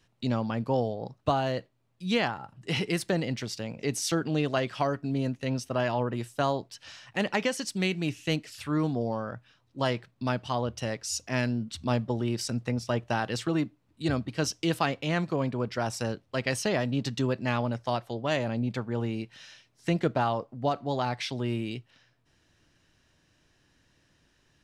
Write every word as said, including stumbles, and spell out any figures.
you know, my goal. But yeah, it's been interesting. It's certainly like hardened me in things that I already felt. And I guess it's made me think through more like my politics and my beliefs and things like that. It's really, you know, because if I am going to address it, like I say, I need to do it now in a thoughtful way. And I need to really think about what will actually